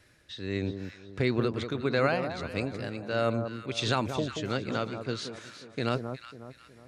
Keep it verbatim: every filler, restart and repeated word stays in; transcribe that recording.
People that was good with their hands, I think, and um, which is unfortunate, you know, because, you know,